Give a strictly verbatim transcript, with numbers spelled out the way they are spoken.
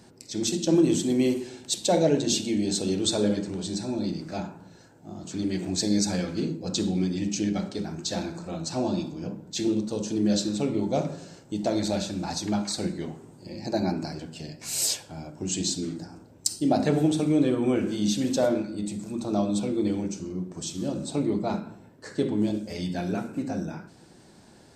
지금 시점은 예수님이 십자가를 지시기 위해서 예루살렘에 들어오신 상황이니까 어, 주님의 공생의 사역이 어찌 보면 일주일밖에 남지 않은 그런 상황이고요. 지금부터 주님이 하시는 설교가 이 땅에서 하신 마지막 설교에 해당한다, 이렇게 어, 볼 수 있습니다. 이 마태복음 설교 내용을, 이 이십일 장 이 뒷부분부터 나오는 설교 내용을 쭉 보시면 설교가 크게 보면 A 단락, B 단락,